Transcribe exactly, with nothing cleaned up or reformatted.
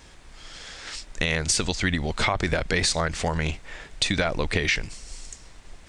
And Civil three D will copy that baseline for me to that location.